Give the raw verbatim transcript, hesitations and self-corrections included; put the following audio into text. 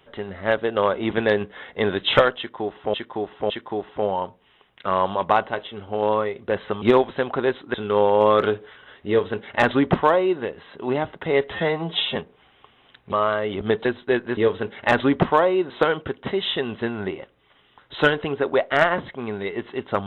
in heaven or even in, in the churchical form, form. Um, abatachin hoy besam yovsem kodes nor yovsem. As we pray this, we have to pay attention. My as we pray certain petitions in there, certain things that we're asking in there, it's it's a